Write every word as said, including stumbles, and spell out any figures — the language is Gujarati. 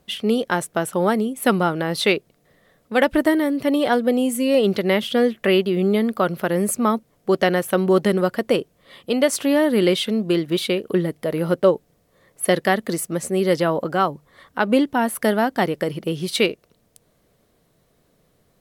ની આસપાસ હોવાની સંભાવના છે. વડાપ્રધાન એન્થની એલ્બનીઝીએ ઇન્ટરનેશનલ ટ્રેડ યુનિયન કોન્ફરન્સમાં પોતાના સંબોધન વખતે ઇન્ડસ્ટ્રીયલ રિલેશન બિલ વિશે ઉલ્લેખ કર્યો હતો. સરકાર ક્રિસમસની રજાઓ અગાઉ આ બિલ પાસ કરવા કાર્ય કરી રહી છે.